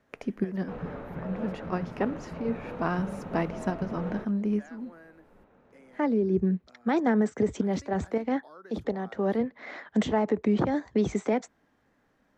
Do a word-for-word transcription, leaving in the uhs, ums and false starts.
die Bühne und wünsche euch ganz viel Spaß bei dieser besonderen Lesung. Hallo ihr Lieben, mein Name ist Christina Straßberger, ich bin Autorin und schreibe Bücher, wie ich sie selbst